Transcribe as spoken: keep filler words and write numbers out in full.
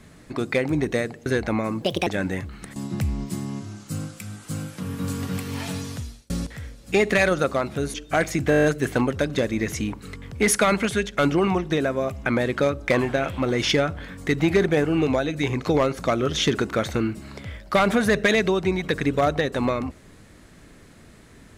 को अकेडमी के तहत तमाम जाते हैं। यह त्रै रोज़ा कॉन्फ्रेंस अठ से दस दिसंबर तक जारी रही। इस कॉन्फ्रेंस में अंदरून मुल्क के अलावा अमेरिका, कैनेडा, मलेशिया ते दीगर बैरून ममालिक के हिंदकोवान स्कॉलर शिरकत कर सन। कॉन्फ्रेंस के पहले दो दिन की तकरीबात का एहतमाम